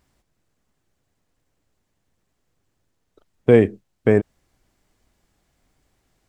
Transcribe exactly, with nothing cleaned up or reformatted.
Sí, pero